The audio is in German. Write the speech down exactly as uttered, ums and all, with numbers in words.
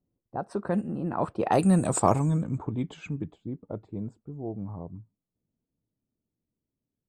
Dazu könnten ihn auch die eigenen Erfahrungen im politischen Betrieb Athens bewogen haben.